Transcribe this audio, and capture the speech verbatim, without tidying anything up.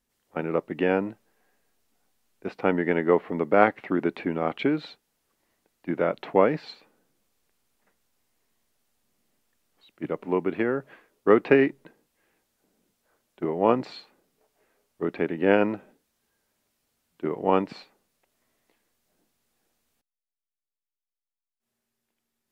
line it up again. This time you're going to go from the back through the two notches. Do that twice. Speed up a little bit here. Rotate. Do it once. Rotate again. Do it once.